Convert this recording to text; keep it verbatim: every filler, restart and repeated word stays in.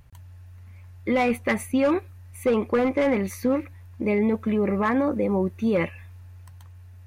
La estación se encuentra en el sur del núcleo urbano de Moutier.